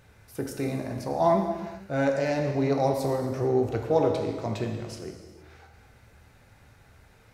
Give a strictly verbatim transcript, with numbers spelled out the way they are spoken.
sixteen, and so on. Uh, and we also improve the quality continuously.